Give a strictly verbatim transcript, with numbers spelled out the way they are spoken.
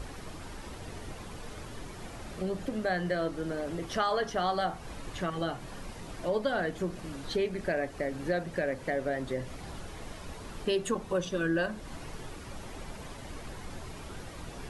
Unuttum ben de adını. Çağla Çağla. Çağla. O da çok şey bir karakter. Güzel bir karakter bence. Şey çok başarılı.